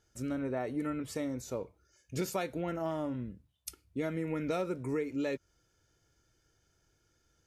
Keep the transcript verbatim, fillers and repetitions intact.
none of that, you know what I'm saying? So, just like when, um, you know what I mean, when the other great leg